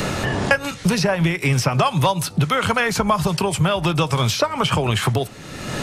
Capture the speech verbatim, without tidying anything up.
En we zijn weer in Zaandam, want de burgemeester mag dan trots melden dat er een samenscholingsverbod